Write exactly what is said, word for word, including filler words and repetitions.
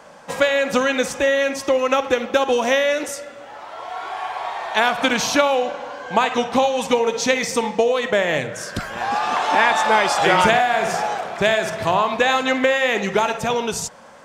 Fans are in the stands throwing up them double hands. After the show, Michael Cole's going to chase some boy bands. That's nice, John. Hey, Taz, Taz, calm down your man. You got to tell him to